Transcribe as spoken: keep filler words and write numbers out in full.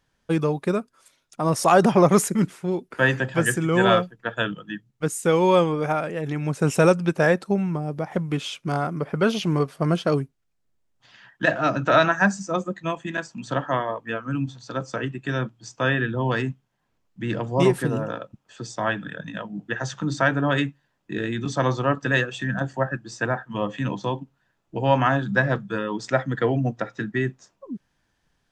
صعيدة وكده. انا الصعايدة على راسي من فوق. فايتك حاجات بس اللي كتير على هو فكرة حلوة دي. بس هو ما بح- يعني المسلسلات بتاعتهم ما بحبش ما ما بحبهاش عشان ما بفهمهاش قوي. لا آه، انت انا حاسس قصدك ان هو في ناس بصراحة بيعملوا مسلسلات صعيدي كده بستايل اللي هو ايه، بيأفوروا بيقفل. كده في الصعايدة يعني، او بيحسسوك ان الصعايدة اللي هو ايه، يدوس على زرار تلاقي عشرين ألف واحد بالسلاح واقفين قصاده، وهو معاه ذهب وسلاح مكومهم تحت البيت.